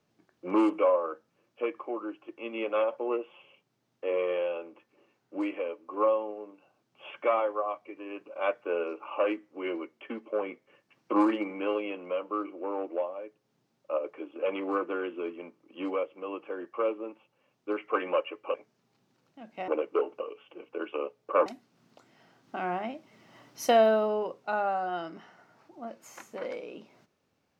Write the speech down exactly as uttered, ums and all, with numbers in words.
moved our headquarters to Indianapolis, and we have grown, skyrocketed. At the height, we were two point three million members worldwide, because uh, anywhere there is a U S military presence, there's pretty much a post. Okay. When it build post, if there's a permit. Okay. All right. So, um, let's see.